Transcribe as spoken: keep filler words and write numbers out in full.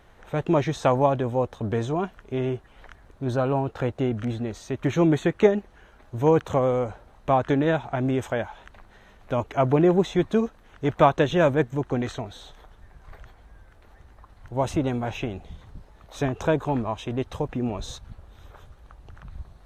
Faites-moi juste savoir de votre besoin et nous allons traiter business. C'est toujours Monsieur Ken, votre euh, partenaire, ami et frère. Donc abonnez-vous surtout et partagez avec vos connaissances. Voici les machines. C'est un très grand marché, il est trop immense.